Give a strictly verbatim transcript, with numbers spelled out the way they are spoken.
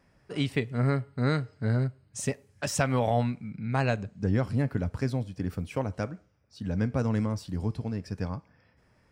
Et il fait uh-huh, uh-huh, uh-huh. C'est, ça me rend malade. D'ailleurs, rien que la présence du téléphone sur la table, s'il l'a même pas dans les mains, s'il est retourné, et cetera,